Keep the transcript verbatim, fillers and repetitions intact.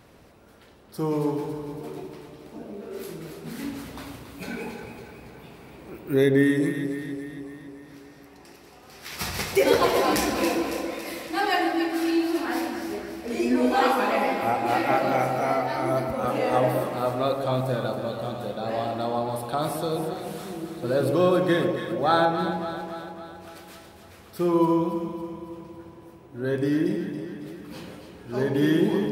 So, ready? I've not counted, I've not counted. That one, that one was cancelled. So let's go again. One, two, ready, ready.